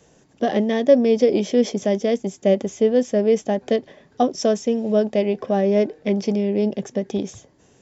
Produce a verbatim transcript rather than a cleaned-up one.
but another major issue she suggests is that the civil service started outsourcing work that required engineering expertise